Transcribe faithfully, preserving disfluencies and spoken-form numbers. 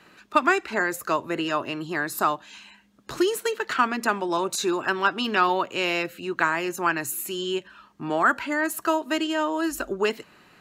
put my Periscope video in here. So please leave a comment down below too and let me know if you guys want to see more Periscope videos with